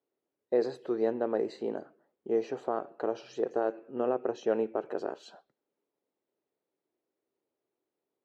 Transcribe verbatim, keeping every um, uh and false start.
És estudiant de medicina i això fa que la societat no la pressioni per casar-se.